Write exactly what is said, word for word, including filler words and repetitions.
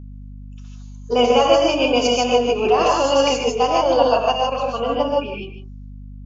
Les dades mínimes que han de figurar són les que es detallen en l'apartat corresponent del P I B.